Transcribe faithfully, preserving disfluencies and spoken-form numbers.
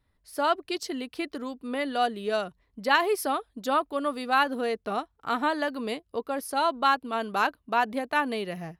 सब किछु लिखित रूपमे लऽ लिअ जाहिसँ जँ कोनो विवाद होय तँ अहाँ लगमे ओकर सब बात मानबाक बाध्यता नहि रहय।